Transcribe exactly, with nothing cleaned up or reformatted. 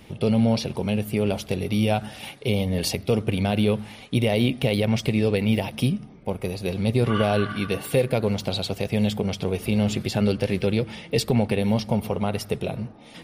autónomos, el comercio, la hostelería, en el sector primario, y de ahí que hayamos querido venir aquí, porque desde el medio rural y de cerca con nuestras asociaciones, con nuestros vecinos y pisando el territorio, es como queremos conformar este plan.